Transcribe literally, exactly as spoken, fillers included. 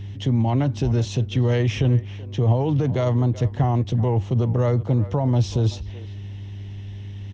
to monitor the situation, to hold the government accountable for the broken promises.